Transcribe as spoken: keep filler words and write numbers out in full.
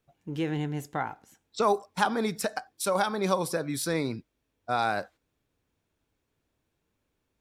giving him his props. So how many t- so how many hosts have you seen uh,